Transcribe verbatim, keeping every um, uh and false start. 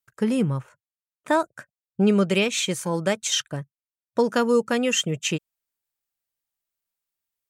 Климов. Так, немудрящий солдатишка. Полковую конюшню чистит.